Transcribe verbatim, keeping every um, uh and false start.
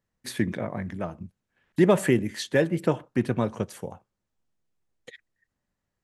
Fink eingeladen. Lieber Felix, stell dich doch bitte mal kurz vor.